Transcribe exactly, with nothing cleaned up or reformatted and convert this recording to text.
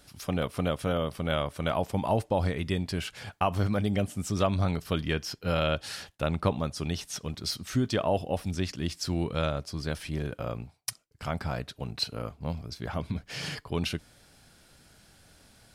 von der, von der, von der, von der, von der, vom Aufbau her identisch. Aber wenn man den ganzen Zusammenhang verliert, äh, dann kommt man zu nichts. Und es führt ja auch offensichtlich zu, äh, zu sehr viel ähm, Krankheit und äh, ne, wir haben chronische